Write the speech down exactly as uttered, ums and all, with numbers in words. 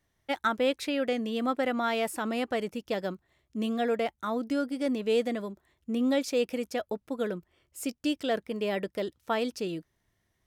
നിങ്ങളുടെ അപേക്ഷയുടെ നിയമപരമായ സമയപരിധിക്കകം നിങ്ങളുടെ ഔദ്യോഗിക നിവേദനവും നിങ്ങൾ ശേഖരിച്ച ഒപ്പുകളും സിറ്റി ക്ലർക്കിന്റെ അടുക്കൽ ഫയൽ ചെയ്യുക.